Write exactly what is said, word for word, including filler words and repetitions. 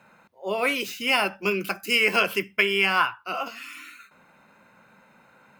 โอ๊ยเชี่ยมึงสักทีเหอะสิบปีอะ